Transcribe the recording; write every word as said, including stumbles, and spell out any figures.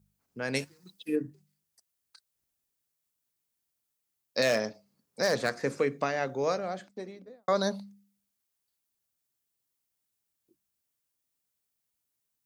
Não é nem permitido. É, é, já que você foi pai agora, eu acho que seria ideal, né?